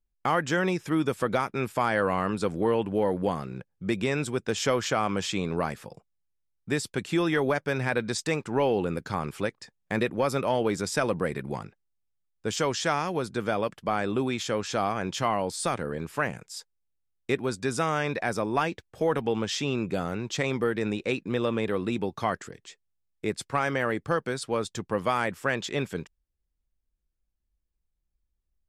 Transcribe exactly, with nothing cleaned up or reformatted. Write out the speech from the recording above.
Our journey through the forgotten firearms of World War One begins with the Shosha machine rifle. This peculiar weapon had a distinct role in the conflict, and it wasn't always a celebrated one. The Shosha was developed by Louis Shosha and Charles Sutter in France. It was designed as a light, portable machine gun chambered in the eight millimeter Liebel cartridge. Its primary purpose was to provide French infantry